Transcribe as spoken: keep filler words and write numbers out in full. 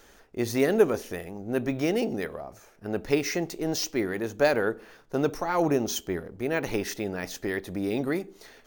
is the end of a thing than the beginning thereof. And the patient in spirit is better than the proud in spirit. Be not hasty in thy spirit to be angry,